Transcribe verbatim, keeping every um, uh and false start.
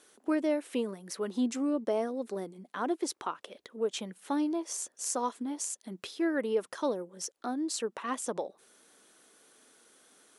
were their feelings when he drew a bale of linen out of his pocket, which in fineness, softness, and purity of color was unsurpassable.